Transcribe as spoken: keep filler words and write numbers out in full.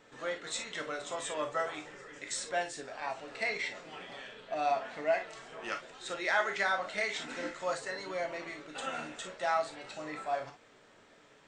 Great procedure, but it's also a very expensive application. Uh, correct? Yeah. So the average application is going to cost anywhere maybe between two thousand and twenty-five hundred.